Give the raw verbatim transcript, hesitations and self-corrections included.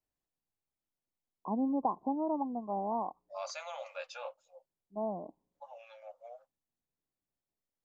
아닙니다. 생으로 먹는 거예요. 아, 생으로 먹는다 했죠? 네. 생으로 먹는 거고.